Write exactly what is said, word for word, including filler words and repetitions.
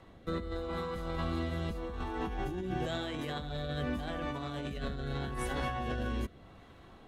budaya, dharma yang santai.